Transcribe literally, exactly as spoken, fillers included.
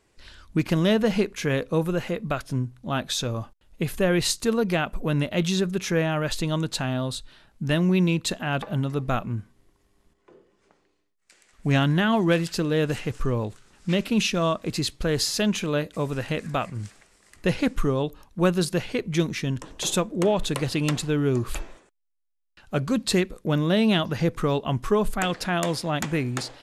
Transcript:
We can lay the hip tray over the hip batten like so. If there is still a gap when the edges of the tray are resting on the tiles, then we need to add another batten. We are now ready to lay the hip roll, making sure it is placed centrally over the hip batten. The hip roll weathers the hip junction to stop water getting into the roof. A good tip when laying out the hip roll on profile tiles like these